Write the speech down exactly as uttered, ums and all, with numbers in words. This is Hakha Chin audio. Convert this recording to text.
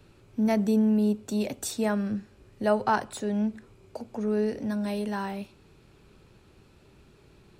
Na dinmi ti a thiam lo ahcun kukrul na ngei lai.